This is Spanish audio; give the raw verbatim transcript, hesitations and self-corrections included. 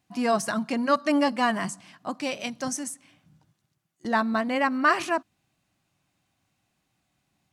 Dios, aunque no tenga ganas. Ok, entonces la manera más rápida